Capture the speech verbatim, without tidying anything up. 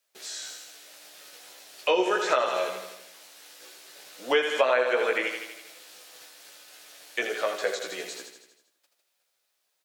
over time with viability in the context of the Institute.